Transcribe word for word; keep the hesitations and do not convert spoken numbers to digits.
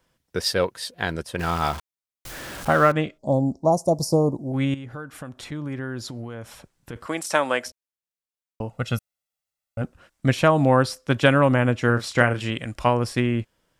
the Silks and the Tunaha. Hi, Rodney. And last episode, we heard from two leaders with the Queenstown Lakes, which is Michelle Morse, the General Manager of Strategy and Policy,